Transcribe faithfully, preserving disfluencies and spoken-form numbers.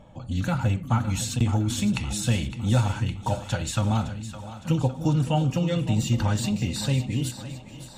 而家係八月四號星期四，以下係國際新聞。中國官方中央電視台星期四表示，